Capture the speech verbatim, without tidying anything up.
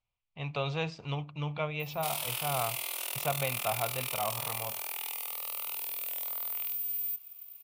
Entonces nun- nunca vi esa, esa, esas ventajas del trabajo remoto.